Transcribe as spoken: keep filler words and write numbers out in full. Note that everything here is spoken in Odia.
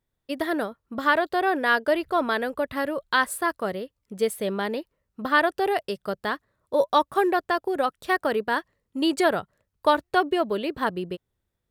ବିଧାନ ଭାରତର ନାଗରିକମାନଙ୍କଠାରୁ ଆଶା କରେ ଯେ ସେମାନେ ଭାରତର ଏକତା ଓ ଅଖଣ୍ଡତାକୁ ରକ୍ଷା କରିବା ନିଜର କର୍ତ୍ତବ୍ୟ ବୋଲି ଭାବିବେ ।